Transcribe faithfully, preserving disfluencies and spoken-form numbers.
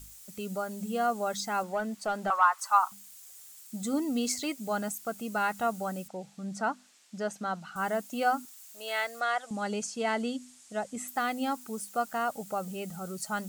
कटिबन्धीय वर्षावन चन्दवा छ जुन मिश्रित वनस्पतिबाट बनेको हुन्छ जसमा भारतीय, म्यानमार, मलेसियाली र स्थानीय पुष्पका उपभेदहरू छन्।